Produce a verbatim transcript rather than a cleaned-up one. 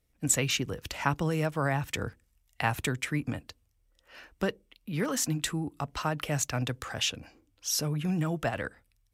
and say she lived happily ever after, after treatment. But you're listening to a podcast on depression, so you know better.